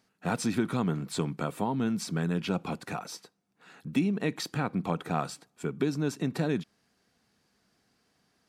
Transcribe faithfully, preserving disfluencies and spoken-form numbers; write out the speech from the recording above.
Herzlich willkommen zum Performance Manager Podcast, dem Expertenpodcast für Business Intelligence.